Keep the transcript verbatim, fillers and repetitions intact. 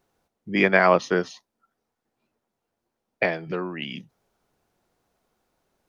the analysis, and the read.